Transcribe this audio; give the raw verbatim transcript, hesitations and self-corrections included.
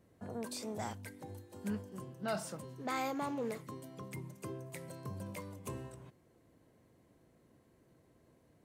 bunun içinde. Nasıl? Ben yemem bunu.